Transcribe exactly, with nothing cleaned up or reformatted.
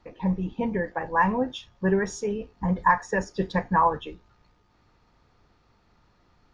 that can be hindered by language, literacy, and access to technology.